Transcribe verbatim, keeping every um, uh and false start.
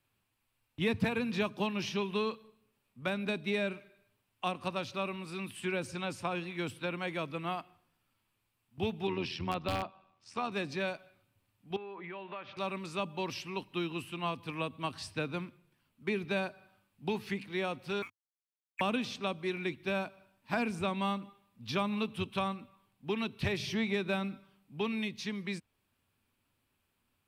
Yeterince konuşuldu. Ben de diğer arkadaşlarımızın süresine saygı göstermek adına bu buluşmada sadece bu yoldaşlarımıza borçluluk duygusunu hatırlatmak istedim. Bir de bu fikriyatı barışla birlikte her zaman canlı tutan, bunu teşvik eden, bunun için biz